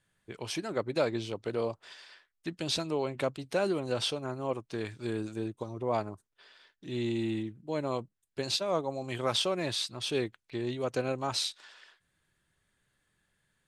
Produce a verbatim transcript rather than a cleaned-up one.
Eh, O si no, en capital, qué sé yo, pero estoy pensando o en capital o en la zona norte de- del conurbano. Y bueno, pensaba como mis razones, no sé, que iba a tener más